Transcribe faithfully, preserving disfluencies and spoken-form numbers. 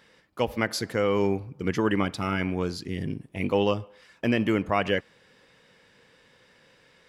Gulf of Mexico, the majority of my time was in Angola, and then doing projects.